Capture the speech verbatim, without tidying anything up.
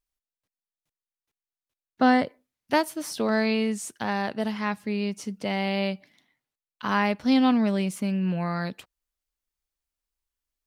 But that's the stories, uh, that I have for you today. I plan on releasing more